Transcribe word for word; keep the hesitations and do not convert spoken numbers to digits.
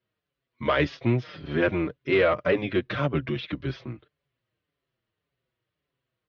Meistens werden eher einige Kabel durchgebissen.